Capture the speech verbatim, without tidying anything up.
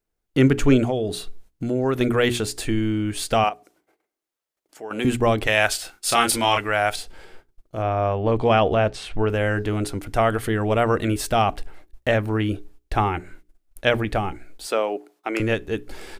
in between holes, more than gracious to stop for a news broadcast, sign some autographs. Uh, local outlets were there doing some photography or whatever, and he stopped every time, every time. So, I mean, it, it,